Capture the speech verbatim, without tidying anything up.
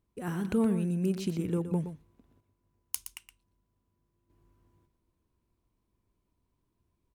àádọ́rin ní méjìlélọ́gbọ̀n.